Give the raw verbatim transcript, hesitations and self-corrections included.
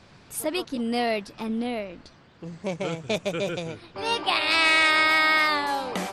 Sabi que nerd é nerd. Legal!